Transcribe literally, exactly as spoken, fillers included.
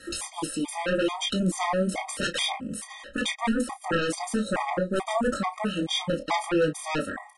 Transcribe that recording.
species over action science exhibitions, which promise follows to supply with all the comprehension of every observer.